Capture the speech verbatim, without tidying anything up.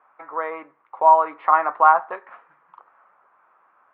grade quality China plastic.